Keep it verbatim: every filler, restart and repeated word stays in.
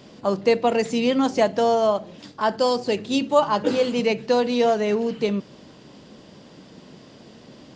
a usted por recibirnos y a todo, a todo su equipo. Aquí el directorio de U T E M.